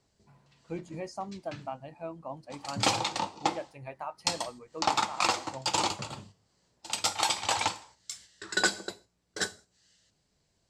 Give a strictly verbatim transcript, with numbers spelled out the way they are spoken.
佢住喺深圳但喺香港仔返工，每日淨係搭車來回都要三個鐘